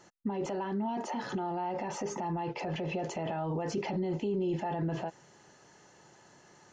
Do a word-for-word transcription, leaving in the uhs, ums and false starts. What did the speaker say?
Mae dylanwad technoleg a systemau cyfrifiadurol wedi cynyddu nifer y myfyrwyr.